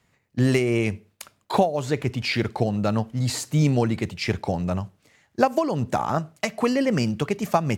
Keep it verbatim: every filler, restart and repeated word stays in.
le cose che ti circondano, gli stimoli che ti circondano. La volontà è quell'elemento che ti fa mettere